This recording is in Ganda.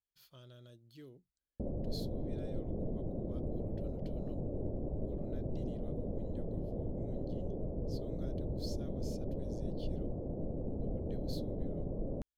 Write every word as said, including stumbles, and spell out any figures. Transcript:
Faanana jjo tusuubirayo olukubakuba olutonotono olunaddirirwa obunnyogovu obungi so ng'ate ku ssaawa ssatu ez'ekiro obudde busuubirwa